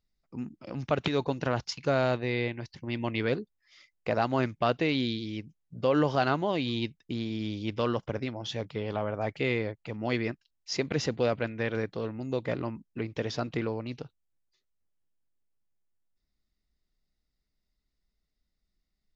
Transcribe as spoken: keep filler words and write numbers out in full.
un, un partido contra las chicas de nuestro mismo nivel, quedamos empate y dos los ganamos y, y dos los perdimos. O sea que la verdad que, que muy bien. Siempre se puede aprender de todo el mundo, que es lo, lo interesante y lo bonito.